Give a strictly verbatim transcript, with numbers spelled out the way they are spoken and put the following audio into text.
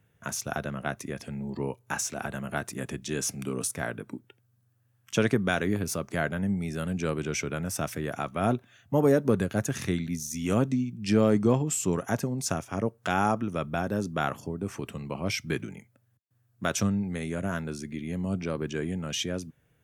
اصل عدم قطعیت نور رو اصل عدم قطعیت جسم درست کرده بود. چرا که برای حساب کردن میزان جابجا شدن صفحه اول ما باید با دقت خیلی زیادی جایگاه و سرعت اون صفحه رو قبل و بعد از برخورد فوتون باهاش بدونیم. و چون معیار اندازه‌گیری ما جابجایی ناشی از